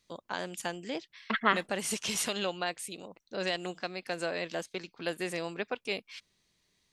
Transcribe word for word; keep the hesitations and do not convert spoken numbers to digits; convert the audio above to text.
Adam Sandler, me Ajá. parece que son lo máximo. O sea, nunca me canso de ver las películas de ese hombre porque